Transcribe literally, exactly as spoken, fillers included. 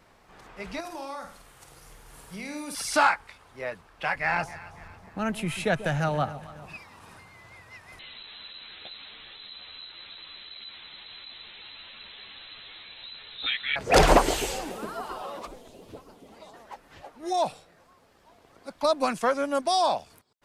Hey, Gilmore! You suck, you jackass! Why don't you shut the hell up? Whoa! The club went further than the ball.